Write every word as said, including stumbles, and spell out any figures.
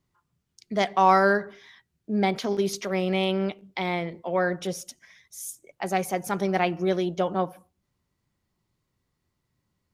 that are mentally straining and, or just, as I said, something that I really don't know if